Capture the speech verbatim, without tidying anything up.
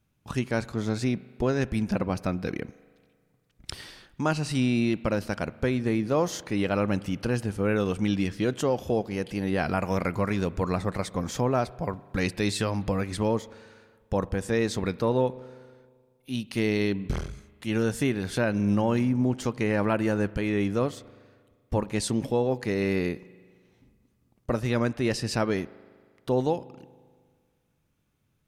lógicas, cosas así, puede pintar bastante bien. Más así para destacar, Payday dos, que llegará el veintitrés de febrero de dos mil dieciocho, juego que ya tiene ya largo recorrido por las otras consolas, por PlayStation, por Xbox, por P C sobre todo, y que, pff, quiero decir, o sea, no hay mucho que hablar ya de Payday dos, porque es un juego que prácticamente ya se sabe todo,